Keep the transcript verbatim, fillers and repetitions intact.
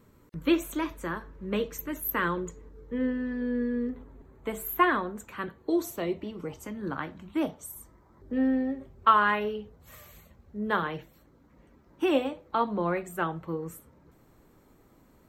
This letter makes the sound mm. The sound can also be written like this. N, I, f, knife. Here are more examples.